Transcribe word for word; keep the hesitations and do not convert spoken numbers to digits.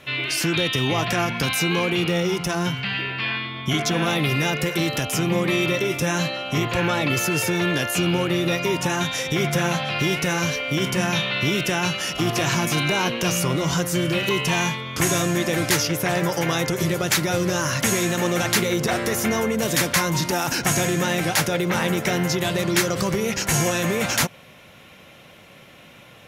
すべて分かったつもりでいた。一丁前になっていたつもりでいた。一歩前に進んだつもりでいた。いたいたいたいたいたはずだった、そのはずでいた。普段見てる景色さえもお前といれば違うな。綺麗なものが綺麗だって素直になぜか感じた。当たり前が当たり前に感じられる喜び、微笑み。